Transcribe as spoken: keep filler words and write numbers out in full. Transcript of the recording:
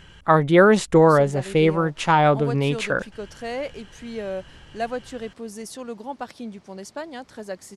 Our dearest Dora is a favorite child of nature. La voiture est posée sur le grand parking du Pont d'Espagne, très accessible.